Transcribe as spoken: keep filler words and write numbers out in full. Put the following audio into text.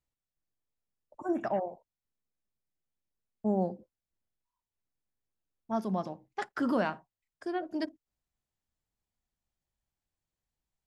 그러니까, 어, 어, 맞아, 맞아. 딱 그거야. 그래, 근데,